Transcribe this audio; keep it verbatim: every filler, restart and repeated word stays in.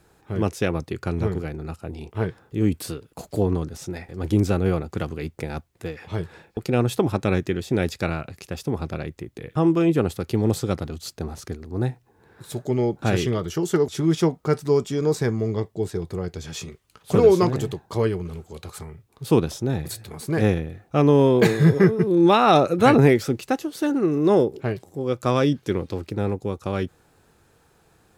はい、松山という歓楽街の中に唯一孤高のですね、まあ、銀座のようなクラブが一軒あって、はい、沖縄の人も働いているし内地から来た人も働いていて半分以上の人は着物姿で写ってますけれどもね。そこの写真があるでしょ、はい、それが就職活動中の専門学校生を捉えた写真。これをなんかちょっと可愛い女の子がたくさんそうですね写ってますね。えー、あのまあただね、はい、その北朝鮮の子が可愛いっていうのと沖縄の子が可愛い